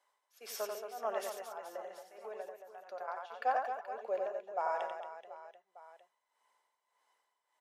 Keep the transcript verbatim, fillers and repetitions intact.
Si sollevano le spalle, segue la vena toracica e poi quella del bare.